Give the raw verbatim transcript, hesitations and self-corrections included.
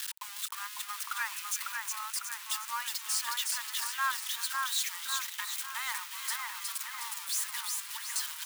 Old grandmother Grey is a grave to ride in search of her little lamb, which was not strange, and the mare will tell of the wolves in winter.